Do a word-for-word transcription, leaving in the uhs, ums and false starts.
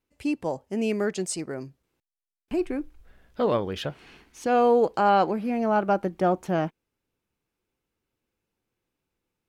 people in the emergency room. Hey, Drew. Hello, Alicia. So uh, we're hearing a lot about the Delta